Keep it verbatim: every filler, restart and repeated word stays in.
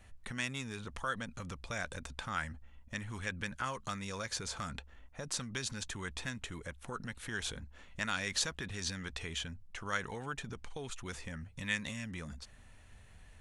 commanding the Department of the Platte at the time, and who had been out on the Alexis hunt, had some business to attend to at Fort McPherson, and I accepted his invitation to ride over to the post with him in an ambulance.